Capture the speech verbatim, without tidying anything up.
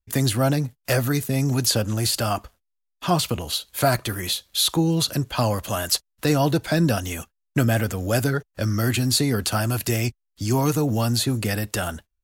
things running, everything would suddenly stop. Hospitals, factories, schools, and power plants, they all depend on you. No matter the weather, emergency, or time of day, you're the ones who get it done.